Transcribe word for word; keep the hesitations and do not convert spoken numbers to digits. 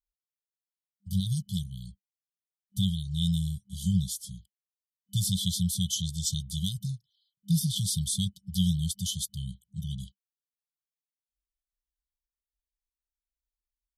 Глава первая. Треволнение юности. тысяча семьсот шестьдесят девятый — тысяча семьсот девяносто шестой годы.